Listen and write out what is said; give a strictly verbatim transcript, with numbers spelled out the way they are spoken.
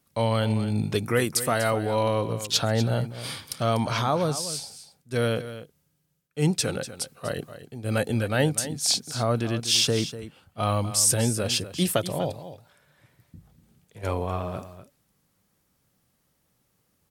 on the Great Firewall of China. Um, how was the internet, right, in the in the nineties? How did it shape um, censorship, if at all? You know, uh,